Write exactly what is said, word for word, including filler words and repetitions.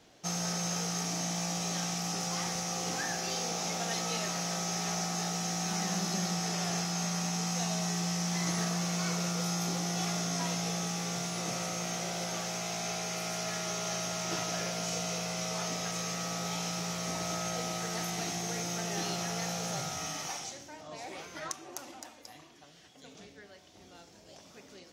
Like, came up and like quickly